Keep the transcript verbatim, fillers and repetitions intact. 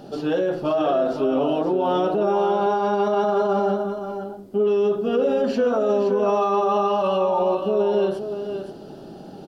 se fasse au lointain le péché va.